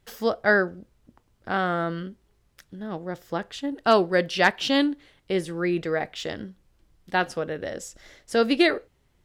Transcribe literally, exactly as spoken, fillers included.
or um no reflection oh rejection is redirection. That's what it is. So if you get